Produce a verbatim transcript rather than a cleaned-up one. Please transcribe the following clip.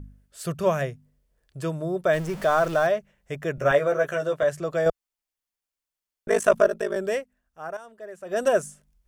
सुठो आहे जो मूं पंहिंजी कार लाइ हिक ड्राइवरु रखण जो फ़ैसिलो कयो। वॾे सफ़र ते वेंदे आराम करे सघंदसि।